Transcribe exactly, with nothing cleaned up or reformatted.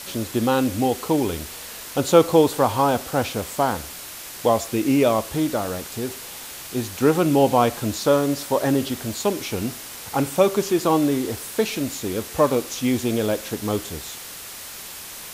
demand more cooling and so calls for a higher pressure fan, whilst the E R P directive is driven more by concerns for energy consumption and focuses on the efficiency of products using electric motors.